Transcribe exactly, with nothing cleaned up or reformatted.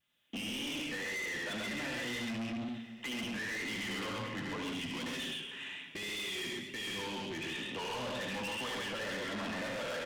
y eh, también hay un tinte ideológico y político en eso, eh, pero pues todos hacemos fuerza de alguna manera para